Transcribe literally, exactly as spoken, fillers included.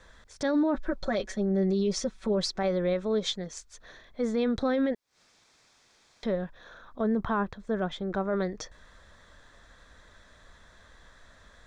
Still more perplexing than the use of force by the revolutionists is the employment of on the part of the Russian government.